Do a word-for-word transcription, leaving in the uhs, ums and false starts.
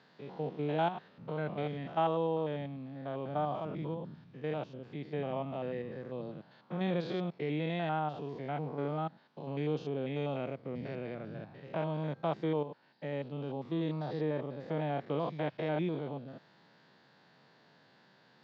Hockey reventado en el gráfico de la superficie de la banda de rodadura. Una inversión que viene a solucionar un problema, como digo, sobrevenido de la red provincial de carreteras. Estamos en un espacio eh, donde conviven una serie de protecciones arqueológicas que ha habido que contar.